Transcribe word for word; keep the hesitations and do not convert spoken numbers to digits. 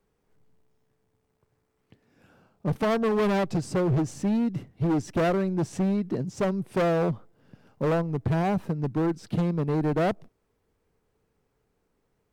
A farmer went out to sow his seed. He was scattering the seed, and some fell along the path, and the birds came and ate it up.